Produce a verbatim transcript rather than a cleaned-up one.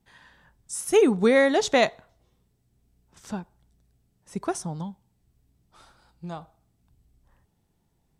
C'est weird. Là, je fais... Fuck. C'est quoi son nom? Non.